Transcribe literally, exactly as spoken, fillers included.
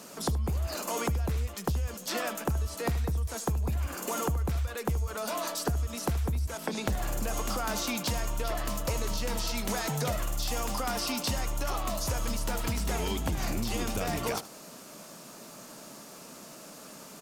for me. Oh, we gotta hit the gym, gym. Understand this, no testing we wanna work, I better get with her. Stephanie, Stephanie, Stephanie. Never cry, she jacked up. In the gym, she racked up. She don't cry, she jacked up. Stephanie, Stephanie, Stephanie. Gym bag goes.